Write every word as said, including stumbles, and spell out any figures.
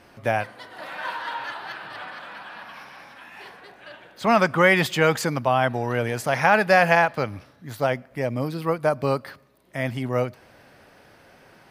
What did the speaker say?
that. It's one of the greatest jokes in the Bible, really. It's like, how did that happen? It's like, yeah, Moses wrote that book, and he wrote